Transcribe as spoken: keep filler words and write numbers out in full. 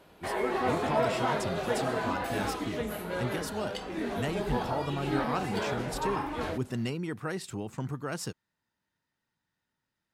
You call the shots on the Consumer Podcast here. And guess what? Now you can call them on your auto insurance too with the Name Your Price tool from Progressive.